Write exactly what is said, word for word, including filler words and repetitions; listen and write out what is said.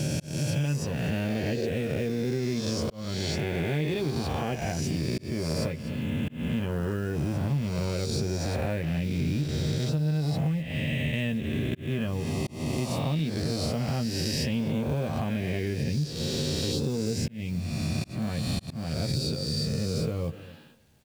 And so, I, I, I literally just don't understand. I get it with this podcast. It's like, you know, we're, I don't even know what episode this is, like ninety-eight or something at this point. And, you know, it's funny because sometimes the same people that comment negative things are still listening to my, to my episodes. So,